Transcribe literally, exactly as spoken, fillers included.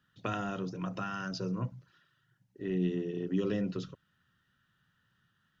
disparos, de matanzas, ¿no? Eh, violentos.